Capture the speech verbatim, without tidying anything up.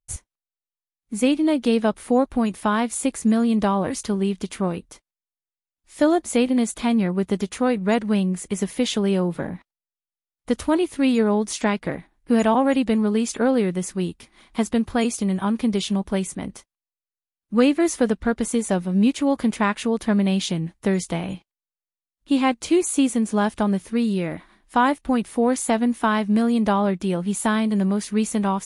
Zadina gave up four point five six million dollars to leave Detroit. Philip Zadina's tenure with the Detroit Red Wings is officially over. The twenty-three-year-old striker, who had already been released earlier this week, has been placed in an unconditional placement. Waivers for the purposes of a mutual contractual termination, Thursday. He had two seasons left on the three-year, five point four seven five million dollars deal he signed in the most recent offseason.